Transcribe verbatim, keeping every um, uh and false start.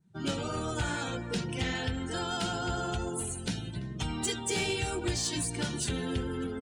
Blow out the candles. Today your wishes come true.